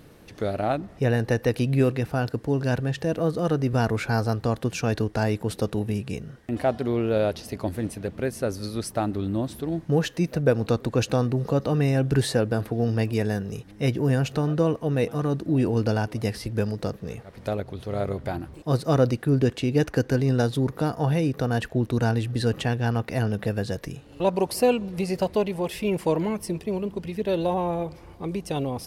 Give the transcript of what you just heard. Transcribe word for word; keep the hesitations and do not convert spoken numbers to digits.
jelentette ki Gheorghe Falcă polgármester az aradi városházán tartott sajtótájékoztató végén. Most itt bemutattuk a standunkat, amellyel Brüsszelben fogunk megjelenni. Egy olyan standdal, amely Arad új oldalát igyekszik bemutatni. Az aradi küldöttséget Cătălin Lazurka, a helyi tanács kulturális bizottságának elnöke vezeti. La Bruxelles, vizitatorii vor fi informați în primul rând cu privire la ambiția noastră.